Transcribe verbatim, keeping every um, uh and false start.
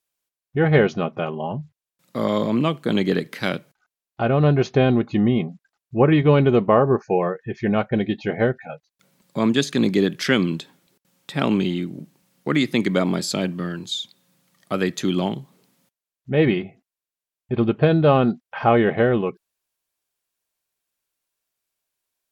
Your hair's not that long. Oh, I'm not going to get it cut. I don't understand what you mean. What are you going to the barber for if you're not going to get your hair cut? Oh, I'm just going to get it trimmed. Tell me, what do you think about my sideburns? Are they too long? Maybe. It'll depend on how your hair looks.